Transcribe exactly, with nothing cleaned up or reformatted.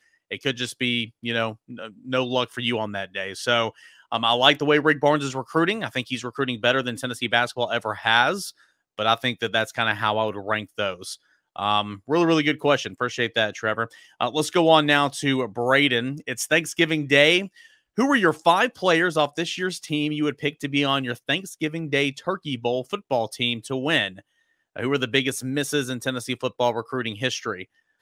it could just be, you know, no, no luck for you on that day. So um, I like the way Rick Barnes is recruiting. I think he's recruiting better than Tennessee basketball ever has, but I think that that's kind of how I would rank those. Um, really, really good question. Appreciate that, Trevor. Uh, let's go on now to Braden. It's Thanksgiving Day. Who are your five players off this year's team you would pick to be on your Thanksgiving Day Turkey Bowl football team to win? Uh, who are the biggest misses in Tennessee football recruiting history?